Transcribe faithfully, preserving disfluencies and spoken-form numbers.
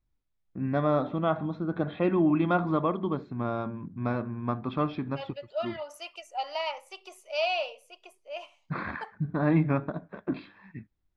انما صنع في مصر ده كان حلو وليه مغزى برضو، بس ما ما ما انتشرش بنفس كانت بتقول الاسلوب. له سكس، قال لها سكس ايه، سكس ايه. ايوه.